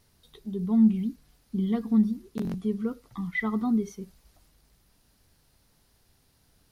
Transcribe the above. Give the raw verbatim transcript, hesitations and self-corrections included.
De Bangui, il l'agrandit et y développe un jardin d'essai.